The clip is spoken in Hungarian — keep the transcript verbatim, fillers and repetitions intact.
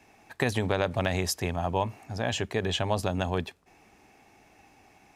Kezdjünk bele ebbe a nehéz témába. Az első kérdésem az lenne, hogy